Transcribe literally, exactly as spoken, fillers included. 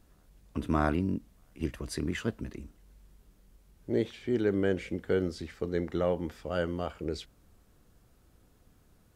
Und Malin hielt wohl ziemlich Schritt mit ihm. Nicht viele Menschen können sich von dem Glauben frei machen. Es